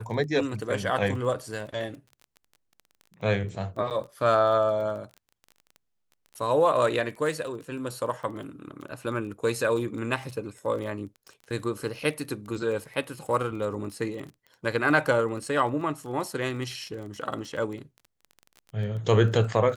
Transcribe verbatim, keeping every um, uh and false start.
كوميديا ما تبقاش قاعد طول الوقت زهقان. ايوه فاهم. اه ف فهو اه يعني كويس قوي فيلم الصراحه، من من الافلام الكويسه قوي من ناحيه الحوار يعني، في جو- في حته الجزء في حته حوار الرومانسيه يعني. لكن انا كرومانسيه عموما في مصر يعني مش مش مش قوي يعني. ايوه طب انت اتفرجت